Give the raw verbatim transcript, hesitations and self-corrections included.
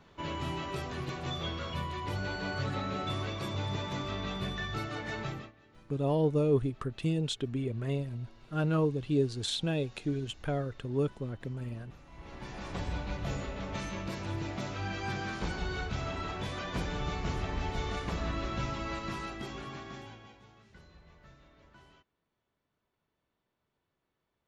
But although he pretends to be a man, I know that he is a snake who has power to look like a man.